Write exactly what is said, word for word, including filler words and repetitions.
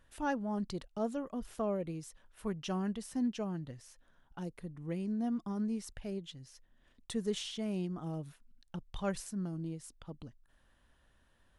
If I wanted other authorities for jaundice and jaundice, I could rain them on these pages, to the shame of a parsimonious public.